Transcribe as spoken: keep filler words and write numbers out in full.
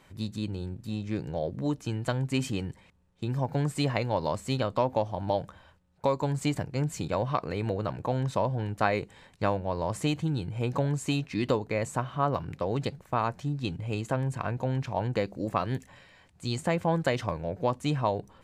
二二年二月俄烏戰爭之前，蜆殼公司喺俄羅斯有多個項目。該公司曾經持有克里姆林宮所控制、由俄羅斯天然氣公司主導嘅薩哈林島液化天然氣生產工廠嘅股份。自西方制裁俄國之後，